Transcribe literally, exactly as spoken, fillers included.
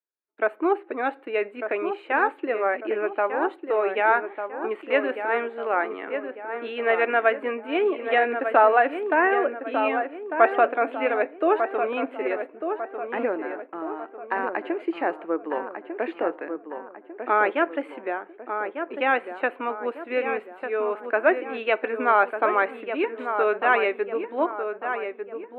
Проснулась, поняла, что я дико несчастлива из-за того, что я не следую своим желаниям. И, наверное, в один день я написала лайфстайл и пошла транслировать то, что мне интересно. Алена, а о чем сейчас твой блог? Про что ты? А, я про себя. А, я, я сейчас могу с уверенностью сказать, и я призналась сама себе, что да, я веду блог, да, я веду блог.